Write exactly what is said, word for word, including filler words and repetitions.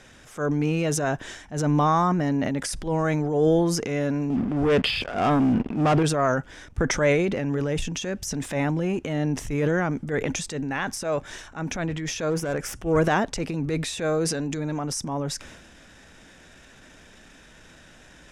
For me as a as a mom and, and exploring roles in which um, mothers are portrayed in relationships and family in theater, I'm very interested in that. So I'm trying to do shows that explore that, taking big shows and doing them on a smaller scale.